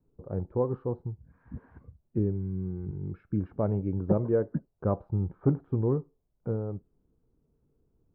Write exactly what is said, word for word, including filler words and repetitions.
ein Tor geschossen. Im Spiel Spanien gegen Sambia gab es ein fünf zu null. Äh,